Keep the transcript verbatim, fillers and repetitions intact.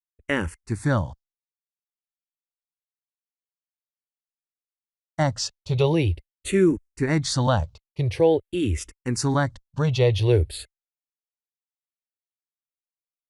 F. To fill. X. To delete. two. To edge select. Control East and select Bridge Edge Loops.